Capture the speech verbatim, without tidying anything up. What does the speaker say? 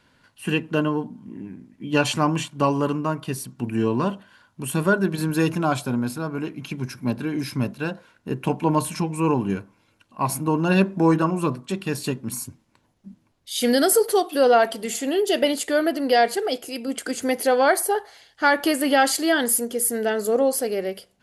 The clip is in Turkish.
Sürekli hani bu yaşlanmış dallarından kesip buluyorlar. Bu sefer de bizim zeytin ağaçları mesela böyle iki buçuk metre, üç metre. E, toplaması çok zor oluyor. Aslında onları hep boydan uzadıkça kesecekmişsin. Şimdi nasıl topluyorlar ki düşününce ben hiç görmedim gerçi ama iki buçuk üç metre varsa herkes de yaşlı yani sizin kesimden zor olsa gerek.